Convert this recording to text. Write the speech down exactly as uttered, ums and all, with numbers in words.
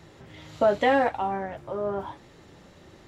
But there are uh